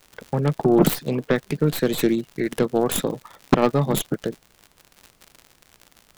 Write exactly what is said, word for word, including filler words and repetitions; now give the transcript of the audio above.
on a course in practical surgery at the Warsaw Praga Hospital.